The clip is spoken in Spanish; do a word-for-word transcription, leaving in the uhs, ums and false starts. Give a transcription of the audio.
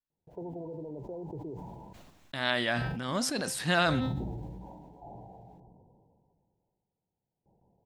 Un poco como que te lo bloquea de tu sí. Ah, ya. No, suena, suena